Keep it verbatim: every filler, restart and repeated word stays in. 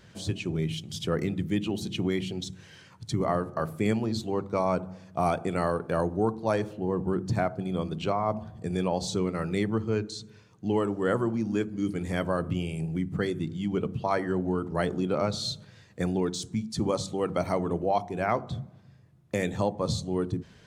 situations, to our individual situations, to our, our families, Lord God, uh, in our, our work life, Lord, where it's happening on the job, and then also in our neighborhoods. Lord, wherever we live, move, and have our being, we pray that you would apply your word rightly to us, and Lord, speak to us, Lord, about how we're to walk it out, and help us, Lord, to